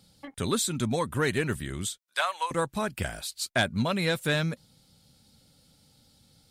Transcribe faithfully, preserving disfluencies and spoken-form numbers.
To listen to more great interviews, download our podcasts at Money F M.